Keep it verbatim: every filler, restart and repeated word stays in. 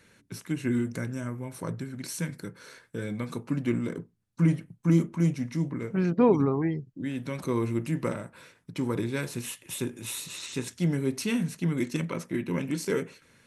Ce que je gagnais avant fois deux virgule cinq. Euh, donc plus de le- plus, plus, plus du double. Plus double, oui. Oui, donc euh, aujourd'hui, bah, tu vois déjà, c'est c'est- c'est ce qui me retient, ce qui me retient parce que toi, tu sais,